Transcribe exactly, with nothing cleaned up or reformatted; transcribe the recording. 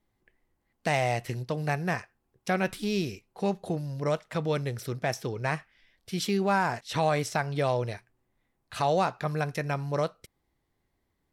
แต่ถึงตรงนั้นน่ะเจ้าหน้าที่ควบคุมรถขบวนหนึ่งศูนย์แปดศูนย์นะที่ชื่อว่าชอยซังยอลเนี่ยเขาอ่ะกำลังจะนำรถ